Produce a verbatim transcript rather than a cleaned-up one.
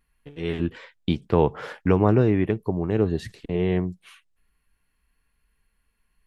él y todo. Lo malo de vivir en comuneros es que